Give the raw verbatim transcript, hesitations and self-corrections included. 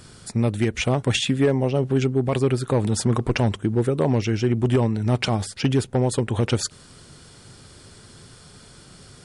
Nadwieprza, właściwie można by powiedzieć, że był bardzo ryzykowny od samego początku i było wiadomo, że jeżeli Budyonny na czas przyjdzie z pomocą Tuchaczewskiego,